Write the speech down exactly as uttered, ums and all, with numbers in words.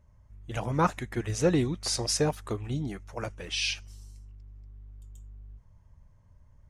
Il remarque que les Aléoutes s'en servent comme ligne pour la pêche.